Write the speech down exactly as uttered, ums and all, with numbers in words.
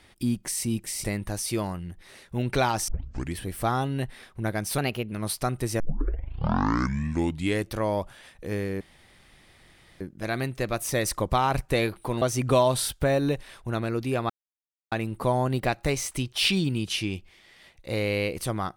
XXXTentacion, un classico per i suoi fan, una canzone che nonostante sia quello dietro eh, veramente pazzesco, parte con quasi gospel, una melodia malinconica, testi cinici, e, insomma